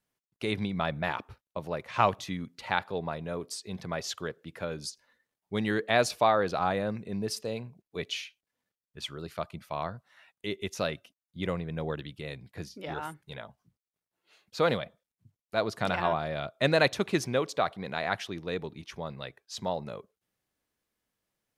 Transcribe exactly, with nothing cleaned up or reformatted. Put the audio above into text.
gave me my map of like how to tackle my notes into my script, because when you're as far as I am in this thing, which is really fucking far, it, it's like you don't even know where to begin because yeah. you're, you know. So anyway, that was kind of yeah. how I, uh, and then I took his notes document and I actually labeled each one like small note.